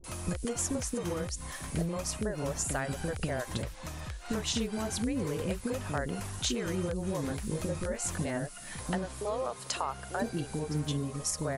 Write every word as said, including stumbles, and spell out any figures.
But this was the worst, the most frivolous side of her character, for she was really a good-hearted, cheery little woman with a brisk manner and a flow of talk unequaled in Geneva Square.